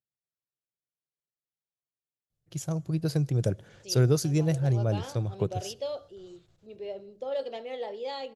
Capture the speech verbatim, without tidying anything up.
Quizás un poquito sentimental. Sobre Sí, todo si me tienes pasó con mi animales papá, o con mi mascotas. perrito y mi pe- todo lo que me amó en la vida